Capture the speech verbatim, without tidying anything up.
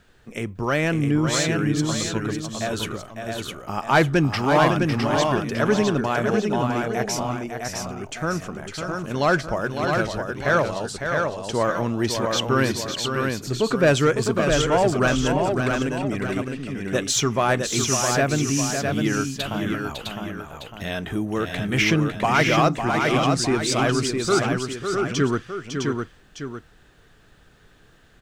A brand new brand series on the book of Ezra. Ezra. Uh, I've been drawn in my spirit to everything in the Bible, everything in the Bible, excellent, excellent, return from exile, in large part, in large part, parallels, parallels to our own recent experiences. The book of Ezra is about a small remnant, remnant community that survived a seventy-year timeout, and who were commissioned by God through the agency of Cyrus the Persian to to to